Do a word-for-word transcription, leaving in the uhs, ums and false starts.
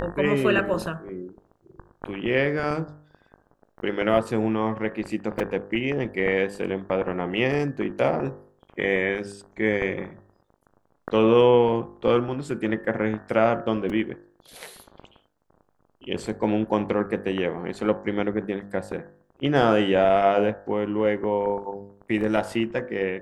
¿O cómo fue la Sí, cosa? sí. Tú llegas, primero haces unos requisitos que te piden, que es el empadronamiento y tal, que es que todo, todo el mundo se tiene que registrar donde vive. Y eso es como un control que te llevan. Eso es lo primero que tienes que hacer. Y nada, y ya después luego pides la cita que